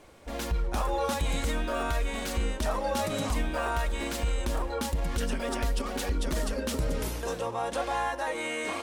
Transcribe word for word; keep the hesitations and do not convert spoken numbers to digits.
Toba toba gai